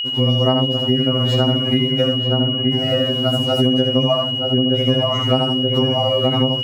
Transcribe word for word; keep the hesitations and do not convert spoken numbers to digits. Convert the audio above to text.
Colaboramos también con la Universidad de Madrid, la Fundación de Nova, la Fundación de Nova,